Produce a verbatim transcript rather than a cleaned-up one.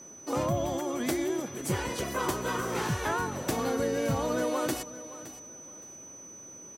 Oh, you touch it from the right.